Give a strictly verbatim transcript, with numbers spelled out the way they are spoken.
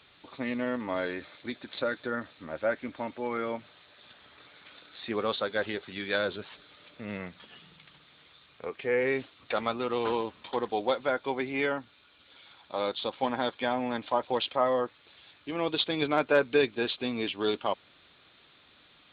cleaner, my leak detector, my vacuum pump oil. See what else I got here for you guys. Hmm. Okay, got my little portable wet vac over here. Uh, it's a four and a half gallon, five horsepower. Even though this thing is not that big, this thing is really powerful.